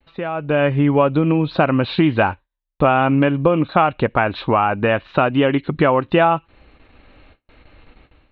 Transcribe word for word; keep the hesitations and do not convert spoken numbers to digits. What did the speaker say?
اسیا د هیوادونو سرمشریزه په ملبورن ښار کې پیل شوه. د اقتصادي اړیکو پیاوړتیا